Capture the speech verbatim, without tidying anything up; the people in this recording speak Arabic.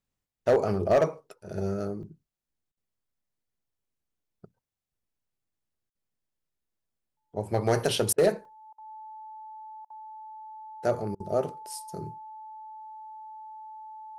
توأم الأرض. آم، هو في مجموعتنا الشمسية. توأم الأرض، استنى.